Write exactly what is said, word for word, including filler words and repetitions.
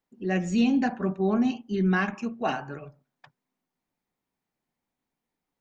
L'azienda propone il marchio Quadro.